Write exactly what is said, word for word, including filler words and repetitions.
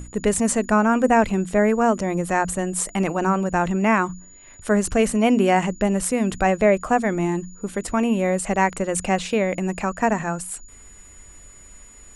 The business had gone on without him very well during his absence, and it went on without him now, for his place in India had been assumed by a very clever man who for twenty years had acted as cashier in the Calcutta house.